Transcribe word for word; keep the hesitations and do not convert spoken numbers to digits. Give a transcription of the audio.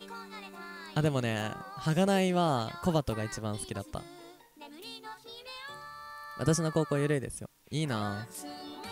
あ、でもね、はがないはコバトが一番好きだった。私の高校ゆるいですよ。いいなぁ。